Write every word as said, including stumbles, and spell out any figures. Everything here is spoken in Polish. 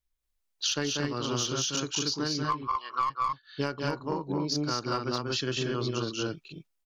Trzej towarzysze przykusnęli w niego, jak w ogniska dla bezpośredniej rozgrzewki.